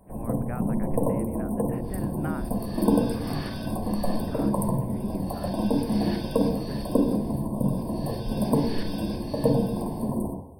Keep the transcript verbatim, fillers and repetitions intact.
form. God, like I can stand, you know, that, that, that is not God sees us.